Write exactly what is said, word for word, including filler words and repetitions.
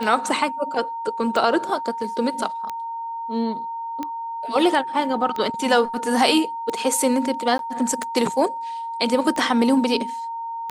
انا اقصى حاجه كنت كنت قريتها كانت ثلاثمية صفحه. امم. اقول لك على حاجه برضو، انت لو بتزهقي وتحسي ان انت بتبقى عايزة تمسكي التليفون، انت ممكن تحمليهم بي دي اف.